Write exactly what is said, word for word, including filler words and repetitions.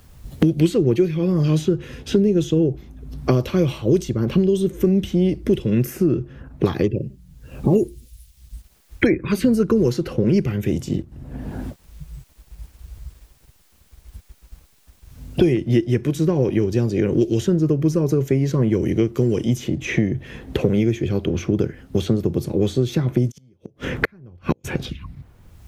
不不是我就挑上他，是是那个时候，啊、呃，他有好几班，他们都是分批不同次来的，然后对他甚至跟我是同一班飞机，对，也也不知道有这样子一个人，我我甚至都不知道这个飞机上有一个跟我一起去同一个学校读书的人，我甚至都不知道，我是下飞机以后看到他我才知道。